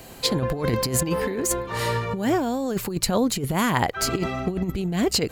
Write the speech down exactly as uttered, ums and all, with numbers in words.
aboard a Disney cruise? Well, if we told you that, it wouldn't be magic,